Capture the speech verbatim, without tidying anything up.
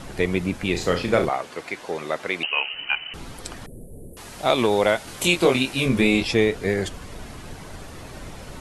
M D P e soci dall'altro che con la previsione. Allora, titoli invece eh,